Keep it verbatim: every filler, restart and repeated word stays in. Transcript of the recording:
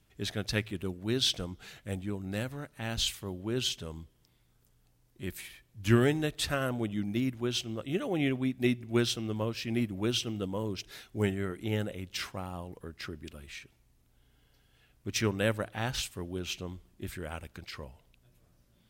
It's going to take you to wisdom, and you'll never ask for wisdom if during the time when you need wisdom. You know when you need wisdom the most? You need wisdom the most when you're in a trial or tribulation. But you'll never ask for wisdom if you're out of control.